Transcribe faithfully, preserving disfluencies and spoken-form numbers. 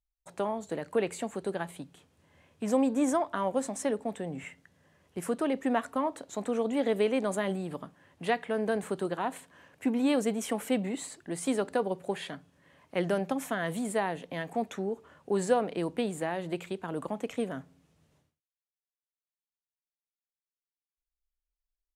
l'importance de la collection photographique. Ils ont mis dix ans à en recenser le contenu. Les photos les plus marquantes sont aujourd'hui révélées dans un livre, Jack London Photograph, publié aux éditions Phébus le six octobre prochain. Elles donnent enfin un visage et un contour aux hommes et aux paysages décrits par le grand écrivain.